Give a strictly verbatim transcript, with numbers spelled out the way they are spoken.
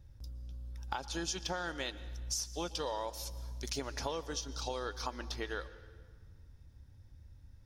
After his retirement, Splittorff became a television color commentator.